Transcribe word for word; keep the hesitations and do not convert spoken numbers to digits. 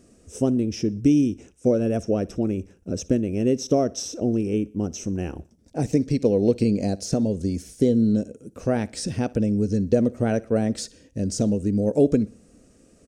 funding should be for that F Y twenty uh, spending. And it starts only eight months from now. I think people are looking at some of the thin cracks happening within Democratic ranks and some of the more open